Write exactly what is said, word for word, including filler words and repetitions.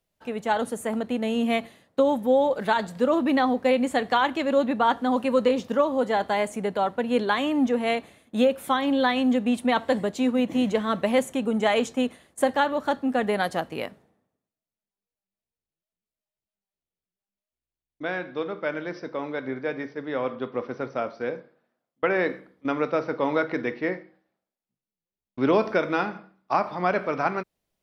के विचारों से सहमति नहीं है तो वो राजद्रोह भी ना होकर, यानी सरकार के विरोध भी बात ना हो कि वो देशद्रोह हो जाता है सीधे तौर पर। ये लाइन जो है, ये एक फाइन लाइन जो बीच में अब तक बची हुई थी, जहां बहस की गुंजाइश थी, सरकार वो खत्म कर देना चाहती है। मैं दोनों पैनलिस्ट से कहूंगा, नीरजा जी से भी और जो प्रोफेसर साहब से, बड़े नम्रता से कहूंगा कि देखिए, विरोध करना, आप हमारे प्रधानमंत्री